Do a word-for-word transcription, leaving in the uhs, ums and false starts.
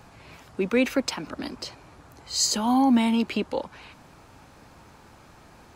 We breed for temperament. So many people